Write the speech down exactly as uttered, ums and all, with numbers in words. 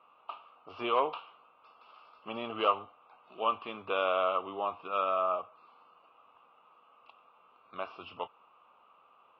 zero, meaning we are wanting the we want uh, message box